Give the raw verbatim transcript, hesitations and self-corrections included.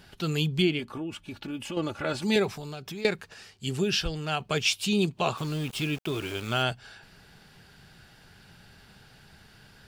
берег русских традиционных размеров он отверг и вышел на почти непаханную территорию, на